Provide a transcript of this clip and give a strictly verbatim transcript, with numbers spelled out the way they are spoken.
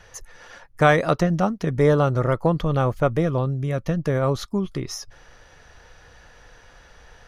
Kaj atendante belan rakonton aŭ fabelon, mi atente aŭskultis.